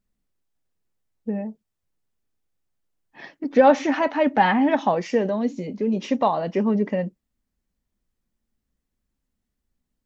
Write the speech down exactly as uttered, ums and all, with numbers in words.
对，主要是害怕本来还是好吃的东西，就你吃饱了之后就可能